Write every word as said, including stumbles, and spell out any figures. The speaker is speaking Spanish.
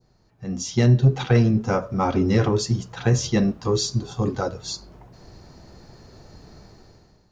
en ciento treinta marineros y trescientos soldados.